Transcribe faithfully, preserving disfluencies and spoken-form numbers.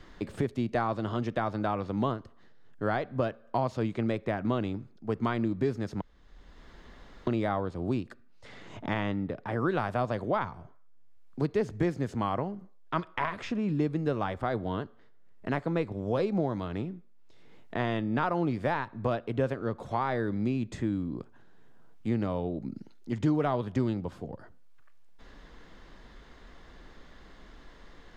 like fifty thousand dollars, one hundred thousand dollars a month, right? But also you can make that money with my new business, twenty hours a week. And I realized, I was like, wow, with this business model, I'm actually living the life I want, and I can make way more money. And not only that, but it doesn't require me to, you know, do what I was doing before.